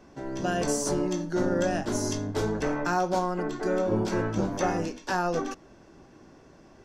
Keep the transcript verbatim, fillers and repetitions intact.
like cigarettes. I wanna go with the right allocation.